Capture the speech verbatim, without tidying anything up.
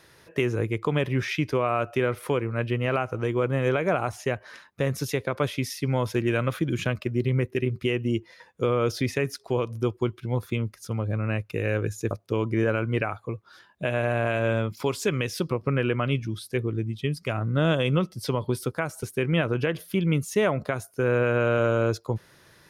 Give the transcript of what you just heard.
attesa che come è riuscito a tirar fuori una genialata dai Guardiani della Galassia, penso sia capacissimo, se gli danno fiducia, anche di rimettere in piedi uh, Suicide Squad dopo il primo film, che insomma che non è che avesse fatto gridare al miracolo. Eh, forse è messo proprio nelle mani giuste, quelle di James Gunn. Inoltre insomma questo cast sterminato, già il film in sé ha un cast uh, sconfitto,